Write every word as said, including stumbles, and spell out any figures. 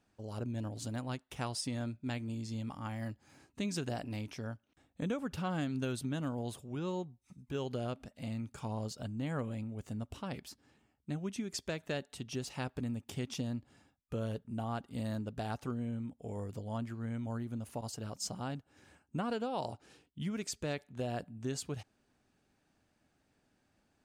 a lot of minerals in it, like calcium, magnesium, iron, things of that nature. And over time, those minerals will build up and cause a narrowing within the pipes. Now, would you expect that to just happen in the kitchen, but not in the bathroom or the laundry room or even the faucet outside? Not at all. You would expect that this would